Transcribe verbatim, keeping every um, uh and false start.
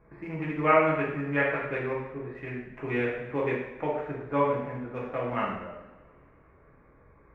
To jest indywidualna decyzja każdego, który się czuje w cudzysłowie pokrzywdzony tym, że dostał mandat.